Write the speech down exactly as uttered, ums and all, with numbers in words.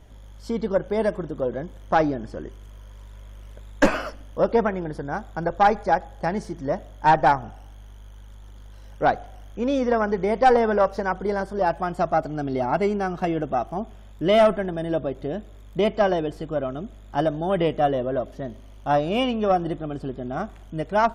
சீட்டுக்கு ஒரு பேரை கொடுத்துக்கொள்றேன், பைன்னு சொல்லி. ஓகே பண்ணீங்கன்னு சொன்னா அந்த பை சார்ட் தனி சீட்ல ஆட் ஆகும். ரைட், இனி இதுல வந்து டேட்டா லேவல் ஆப்ஷன் அப்படியெல்லாம் சொல்லி அட்வான்ஸா பார்த்துருந்தோம் இல்லையா, அதையும் நாங்கள் கையோட பார்ப்போம். லே அவுட் மெனுல போயிட்டு டேட்டா லெவல்ஸுக்கு வரணும், அதில் மோ டேட்டா லெவல் ஆப்ஷன். ஏன் இங்கே வந்திருக்கிறோம்னு சொல்லிட்டோன்னா இந்த கிராஃப்ட்